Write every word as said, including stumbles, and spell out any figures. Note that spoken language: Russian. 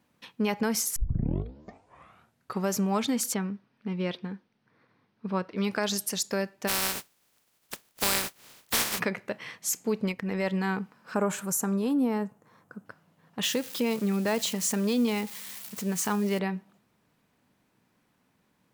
не относится к возможностям, наверное. Вот. И мне кажется, что это как-то спутник, наверное, хорошего сомнения, как ошибки, неудачи, сомнения. Это на самом деле